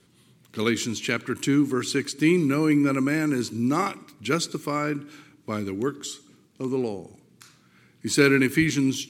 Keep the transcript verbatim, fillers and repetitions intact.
Galatians chapter two, verse sixteen, knowing that a man is not justified by the works of the law. He said in Ephesians